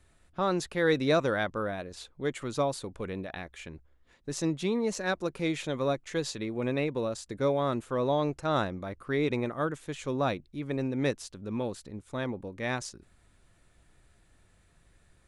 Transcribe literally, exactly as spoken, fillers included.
Hans carried the other apparatus, which was also put into action. This ingenious application of electricity would enable us to go on for a long time by creating an artificial light even in the midst of the most inflammable gases.